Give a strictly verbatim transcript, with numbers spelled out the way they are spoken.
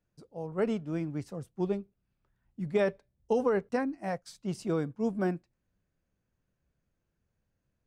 already doing resource pooling, you get over ten X T C O improvement